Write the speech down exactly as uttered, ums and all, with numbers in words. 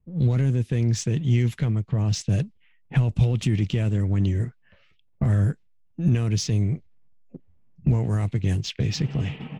what are the things that you've come across that help hold you together when you are noticing what we're up against, basically?